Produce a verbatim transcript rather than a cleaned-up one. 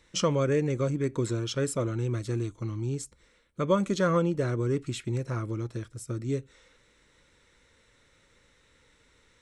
شماره نگاهی به گزارش‌های سالانه مجله اکونومیست و بانک جهانی درباره پیشبینی تحولات اقتصادی